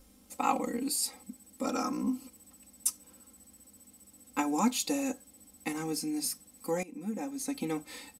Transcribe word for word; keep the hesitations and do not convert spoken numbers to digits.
hours. But, um, I watched it, and I was in this great mood. I was like, you know,